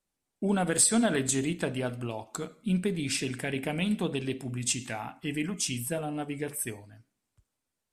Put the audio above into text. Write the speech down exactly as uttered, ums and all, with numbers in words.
Una versione alleggerita di AdBlock impedisce il caricamento delle pubblicità e velocizza la navigazione.